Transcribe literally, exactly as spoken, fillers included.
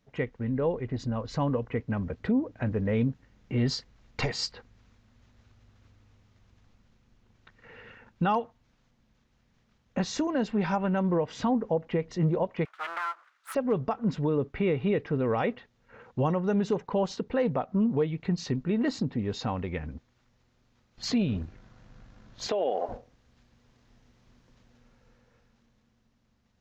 object window. It is now sound object number two, and the name is test. Now, as soon as we have a number of sound objects in the object window, several buttons will appear here to the right. One of them is, of course, the play button, where you can simply listen to your sound again. See, saw.